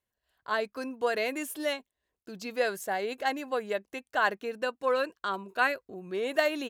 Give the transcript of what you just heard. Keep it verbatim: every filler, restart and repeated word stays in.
आयकून बरें दिसलें. तुजी वेवसायीक आनी वैयक्तीक कारकीर्द पळोवन आमकांय उमेद आयली.